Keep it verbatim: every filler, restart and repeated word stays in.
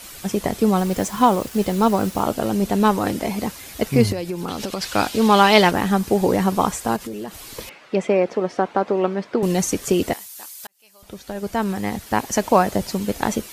sitä, että Jumala, mitä sä haluat, miten mä voin palvella, mitä mä voin tehdä. Että kysyä mm. Jumalalta, koska Jumala on elävä ja hän puhuu ja hän vastaa kyllä. Ja se, että sulle saattaa tulla myös tunne sit siitä, että, tai kehotus tai joku tämmöinen, että sä koet, että sun pitää sitten